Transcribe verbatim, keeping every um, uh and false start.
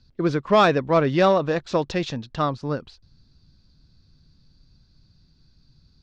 It was a cry that brought a yell of exultation to Tom's lips.